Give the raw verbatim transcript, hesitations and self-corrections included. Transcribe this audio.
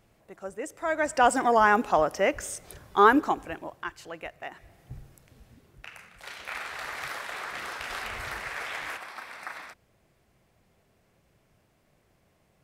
Because this progress doesn't rely on politics, I'm confident we'll actually get there.